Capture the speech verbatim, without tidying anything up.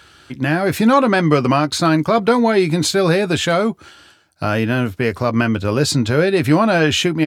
Now, if you're not a member of the Mark Steyn Club, don't worry, you can still hear the show. Uh, you don't have to be a club member to listen to it. If you want to shoot me